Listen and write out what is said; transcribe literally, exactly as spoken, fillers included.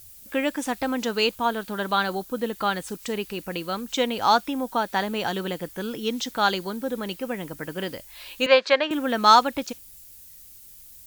கிழக்கு சட்டமன்ற வேட்பாளர் தொடர்பான ஒப்புதலுக்கான சுற்றறிக்கை படிவம் சென்னை அதிமுக தலைமை அலுவலகத்தில் இன்று காலை ஒன்பது மணிக்கு வழங்கப்படுகிறது. இதை சென்னையில் உள்ள மாவட்ட